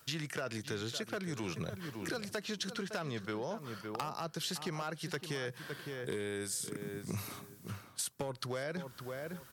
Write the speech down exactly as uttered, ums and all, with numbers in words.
Wzięli, kradli te rzeczy, kradli różne. Kradli takie rzeczy, których tam nie było, a, a te wszystkie marki takie y, z, sportwear,